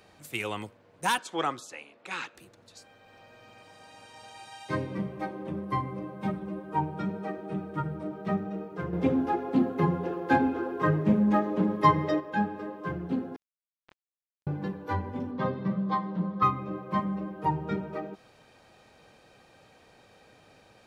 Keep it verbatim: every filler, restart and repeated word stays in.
feel them. That's what I'm saying. God, people just...